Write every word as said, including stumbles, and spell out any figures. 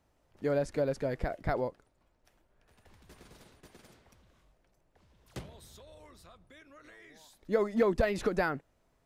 Yo, let's go, let's go. Cat catwalk. All souls have been released. Yo, yo, Danny's got down.